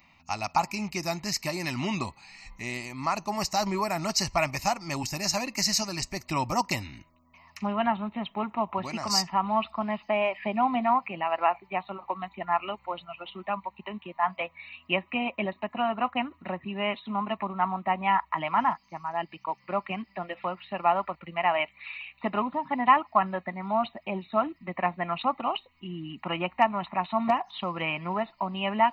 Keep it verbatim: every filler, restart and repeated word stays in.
a la par que inquietantes que hay en el mundo. Eh, Mar, ¿cómo estás? Muy buenas noches. Para empezar, me gustaría saber qué es eso del espectro broken. Muy buenas noches, Pulpo. Pues buenas. Sí, comenzamos con este fenómeno que la verdad ya solo con mencionarlo pues nos resulta un poquito inquietante. Y es que el espectro de Brocken recibe su nombre por una montaña alemana llamada el Peak Brocken, donde fue observado por primera vez. Se produce en general cuando tenemos el sol detrás de nosotros y proyecta nuestra sombra sobre nubes o niebla